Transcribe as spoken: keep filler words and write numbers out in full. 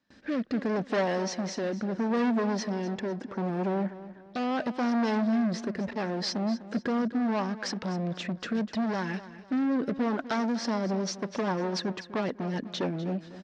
"Practical affairs," he said, with a wave of his hand toward the promoter, "are, if I may use the comparison, the garden walks upon which we tread through life, while upon either side of us the flowers which brighten that journey.